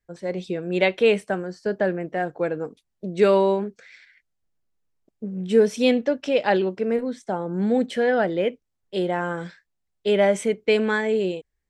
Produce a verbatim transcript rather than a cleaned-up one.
Sergio, mira que estamos totalmente de acuerdo. Yo, yo siento que algo que me gustaba mucho de ballet era, era ese tema